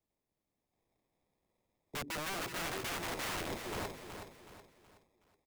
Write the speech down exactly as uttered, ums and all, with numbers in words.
И